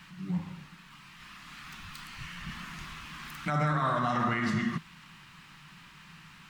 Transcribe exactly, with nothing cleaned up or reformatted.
Now, there are a lot of ways we